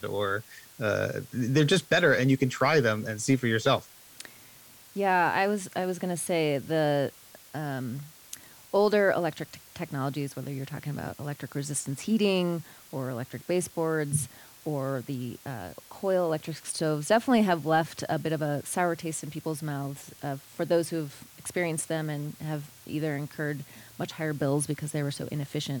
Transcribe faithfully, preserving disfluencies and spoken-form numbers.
or uh, they're just better, and you can try them and see for yourself. Yeah, I was I was going to say the um, older electric t- technologies, whether you're talking about electric resistance heating or electric baseboards or the uh, coil electric stoves, definitely have left a bit of a sour taste in people's mouths uh, for those who've experienced them and have either incurred much higher bills because they were so inefficient